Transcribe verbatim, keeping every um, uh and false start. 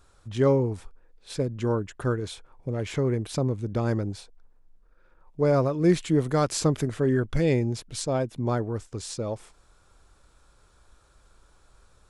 "Jove," said George Curtis, when I showed him some of the diamonds. "Well, at least you have got something for your pains besides my worthless self."